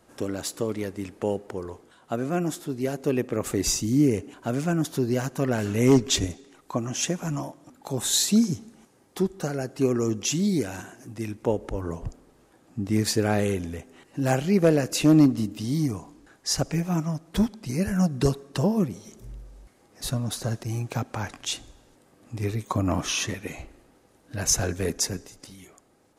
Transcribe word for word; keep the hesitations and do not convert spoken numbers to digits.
la storia del popolo, avevano studiato le profezie, avevano studiato la legge, conoscevano così tutta la teologia del popolo di Israele, la rivelazione di Dio, sapevano tutti, erano dottori, sono stati incapaci di riconoscere la salvezza di Dio.